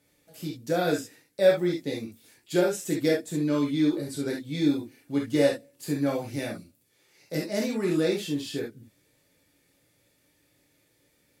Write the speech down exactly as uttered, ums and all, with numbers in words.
He does everything just to get to know you and so that you would get to know him. And any relationship